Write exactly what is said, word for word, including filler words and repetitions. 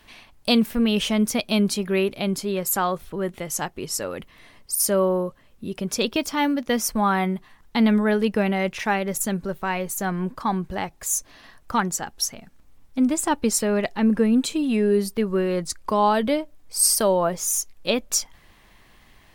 information to integrate into yourself with this episode. So you can take your time with this one, and I'm really going to try to simplify some complex concepts here. In this episode, I'm going to use the words God, source, it,